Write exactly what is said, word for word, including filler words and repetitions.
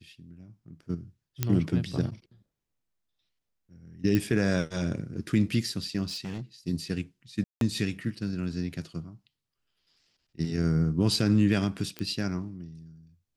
ces films-là, un peu, non, un peu bizarre. Euh, il avait fait la, la Twin Peaks aussi en série. C'était une série, c'est une série culte hein, dans les années quatre-vingts. Et euh, bon, c'est un univers un peu spécial, hein, mais